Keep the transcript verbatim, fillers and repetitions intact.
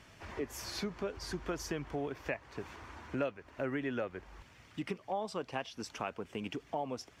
It's super, super simple, effective. Love it. I really love it. You can also attach this tripod thingy to almost